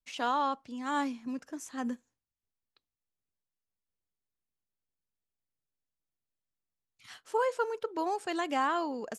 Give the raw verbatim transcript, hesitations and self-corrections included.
shopping. Ai, muito cansada. Foi, foi muito bom, foi legal.